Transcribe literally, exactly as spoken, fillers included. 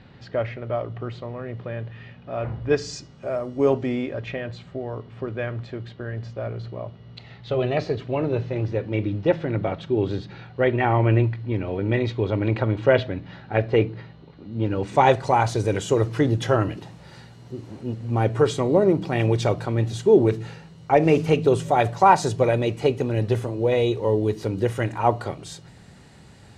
discussion about a personal learning plan, uh, this uh, will be a chance for, for them to experience that as well. So in essence, one of the things that may be different about schools is right now I'm an, in, you know, in many schools I'm an incoming freshman. I take, you know, five classes that are sort of predetermined. My personal learning plan, which I'll come into school with, I may take those five classes, but I may take them in a different way or with some different outcomes.